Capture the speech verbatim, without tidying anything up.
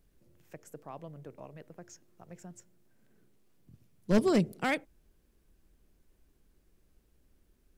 fix the problem and don't automate the fix. That makes sense. Lovely. All right.